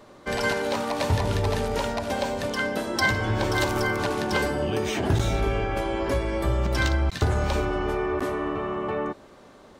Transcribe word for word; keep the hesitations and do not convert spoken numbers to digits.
Delicious.